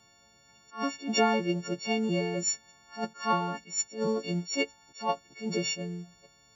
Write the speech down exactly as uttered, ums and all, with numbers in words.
After driving for ten years, her car is still in tip-top condition.